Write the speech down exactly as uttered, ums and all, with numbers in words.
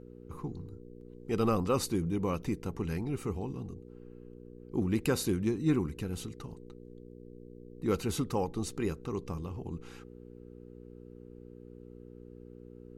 medan andra studier bara tittar på längre förhållanden. Olika studier ger olika resultat. Det gör att resultaten spretar åt alla håll.